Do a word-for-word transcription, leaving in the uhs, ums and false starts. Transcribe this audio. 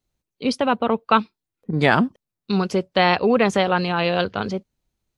ystäväporukka. Yeah. Mutta sitten Uuden-Seelannin ajoilta on sitten